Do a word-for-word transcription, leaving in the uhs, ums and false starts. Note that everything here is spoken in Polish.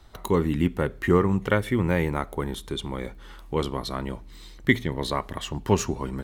Kovi lipe piorun trafił, ne enää konistes moje ozvazanio. Piktin vo zaprasun, posłuchajmy